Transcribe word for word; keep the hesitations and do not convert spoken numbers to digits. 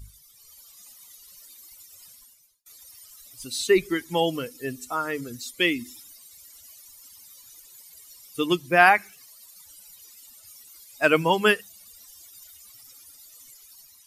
It's a sacred moment in time and space to look back at a moment